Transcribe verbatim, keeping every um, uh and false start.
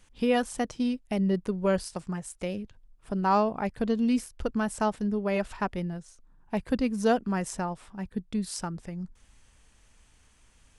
Here, said he, ended the worst of my state, for now I could at least put myself in the way of happiness. I could exert myself, I could do something.